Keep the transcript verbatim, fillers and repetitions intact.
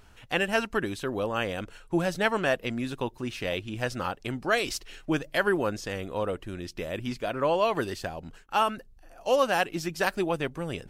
And it has a producer, will.i.am, who has never met a musical cliche he has not embraced. With everyone saying auto-tune is dead, he's got it all over this album. Um, all of that is exactly why they're brilliant.